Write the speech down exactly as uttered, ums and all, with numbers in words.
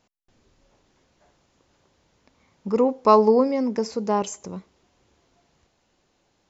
группа lumen государство